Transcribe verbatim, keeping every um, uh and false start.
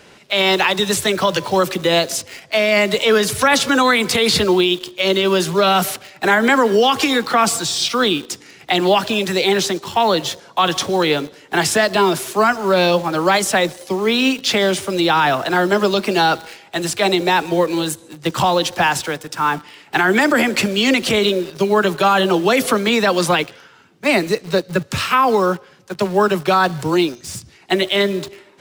And I did this thing called the Corps of Cadets. And it was freshman orientation week, and it was rough. And I remember walking across the street and walking into the Anderson College auditorium. And I sat down in the front row on the right side, three chairs from the aisle. And I remember looking up, and this guy named Matt Morton was the college pastor at the time. And I remember him communicating the word of God in a way for me that was like, man, the, the, the power that the word of God brings. And, and